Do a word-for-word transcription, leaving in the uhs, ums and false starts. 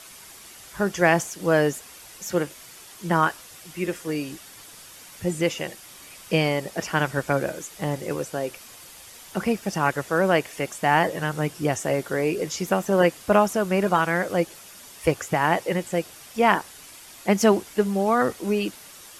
her dress was sort of not beautifully positioned in a ton of her photos. And it was like, okay, photographer, like fix that. And I'm like, yes, I agree. And she's also like, but also maid of honor, like fix that. And it's like, yeah. And so the more we